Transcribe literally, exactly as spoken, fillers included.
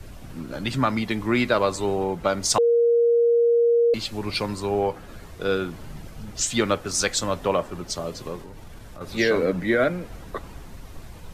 nicht mal Meet and Greet, aber so beim Sound, wo du schon so äh, vierhundert bis sechshundert Dollar für bezahlst oder so. Also Hier, schon... Björn,